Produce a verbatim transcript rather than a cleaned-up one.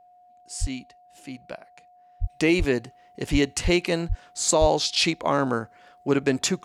seat feedback. David, if he had taken Saul's cheap armor, would have been too